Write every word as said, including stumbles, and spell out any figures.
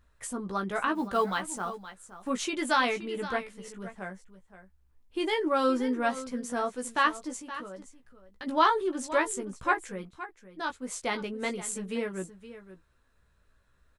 Some blunder, I will go myself, for she desired me to breakfast with her. He then rose and dressed himself as fast as he could, and while he was dressing, Partridge, notwithstanding many severe